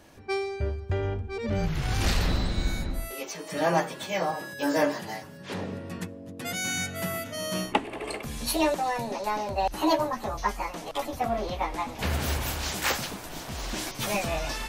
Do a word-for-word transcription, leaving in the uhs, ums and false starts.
이게 참 드라마틱해요. 여자는 달라요. 칠 년 동안 만나는데 세네 번밖에 못 봤다는데 현실적으로 이해가 안 가는 거예요. 네네.